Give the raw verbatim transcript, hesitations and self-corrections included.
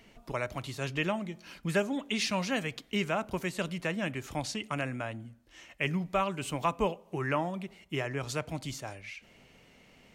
Pour l'apprentissage des langues, nous avons échangé avec Eva, professeure d'italien et de français en Allemagne. Elle nous parle de son rapport aux langues et à leurs apprentissages.